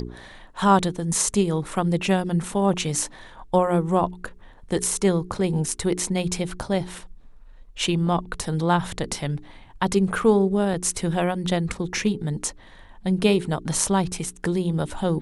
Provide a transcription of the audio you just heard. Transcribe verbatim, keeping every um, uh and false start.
harder than steel from the German forges, or a rock that still clings to its native cliff. She mocked and laughed at him, adding cruel words to her ungentle treatment, and gave not the slightest gleam of hope.